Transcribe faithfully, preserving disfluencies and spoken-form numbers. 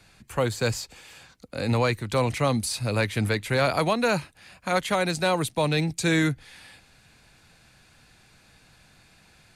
process in the wake of Donald Trump's election victory. I, I wonder how China's now responding to